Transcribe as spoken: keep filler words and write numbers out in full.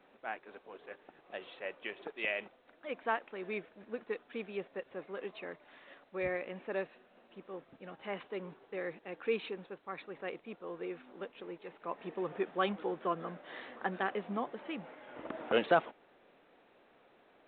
back, as opposed to, as you said, just at the end. Exactly. We've looked at previous bits of literature where instead of people, you know, testing their uh, creations with partially sighted people, they've literally just got people and put blindfolds on them, and that is not the same. Brilliant stuff.